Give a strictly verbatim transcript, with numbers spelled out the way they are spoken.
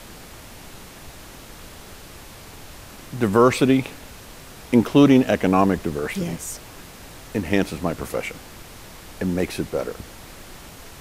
Diversity, including economic diversity, yes, enhances my profession and makes it better.